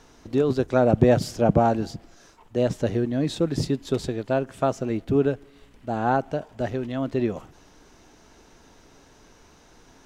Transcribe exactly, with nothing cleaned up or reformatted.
Deus declara abertos os trabalhos desta reunião e solicito ao senhor secretário que faça a leitura da ata da reunião anterior.